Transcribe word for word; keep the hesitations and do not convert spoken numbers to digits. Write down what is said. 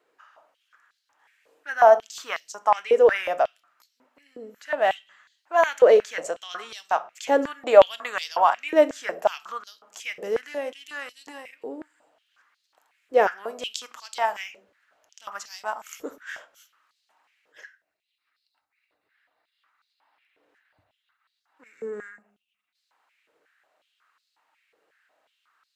เวลาเขียนสตอรี่ตัวเองแบบใช่ไหมเวลาตัวเองเขียนสตอรี่ยังแบบแค่รุ่นเดียวก็เหนื่อยแล้วอะนี่เล่นเขียนสามรุ่นแล้วเขียนไปเรื่อยๆเรื่อยๆเรื่อยๆอู้อยากรู้จริงๆคิดพอจะไงเรามาใช้บ้างอืม